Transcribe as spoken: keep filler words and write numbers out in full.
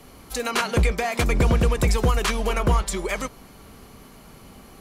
And I'm not looking back. I've been going doing things I wanna do when I want to. Every